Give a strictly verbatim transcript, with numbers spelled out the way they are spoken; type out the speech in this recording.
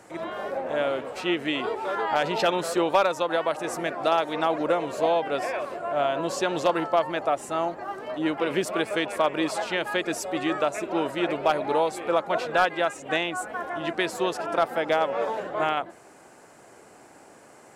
Eu tive, a gente anunciou várias obras de abastecimento d'água, inauguramos obras, anunciamos obras de pavimentação e o vice-prefeito Fabrício tinha feito esse pedido da ciclovia do Bairro Grosso pela quantidade de acidentes e de pessoas que trafegavam na